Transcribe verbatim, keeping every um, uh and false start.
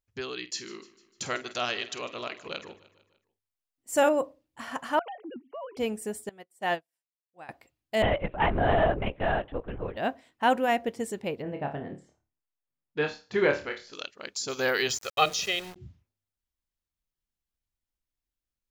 ability to turn the D A I into underlying collateral. So how does the voting system itself work? Uh, if I'm a Maker token holder, how do I participate in the governance? There's two aspects to that, right? So there is the on-chain